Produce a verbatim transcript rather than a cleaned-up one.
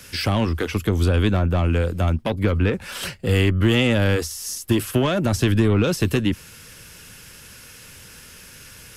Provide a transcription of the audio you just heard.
change ou quelque chose que vous avez dans, dans le dans le porte-gobelet. Eh bien, euh, des fois, dans ces vidéos-là, c'était des